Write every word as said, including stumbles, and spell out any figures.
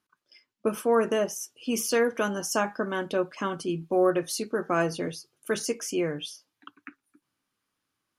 Before this, he served on the Sacramento County Board of Supervisors for six years.